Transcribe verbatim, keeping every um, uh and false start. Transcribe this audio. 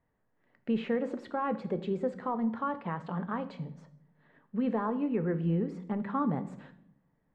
Be sure to subscribe to the Jesus Calling podcast on iTunes. We value your reviews and comments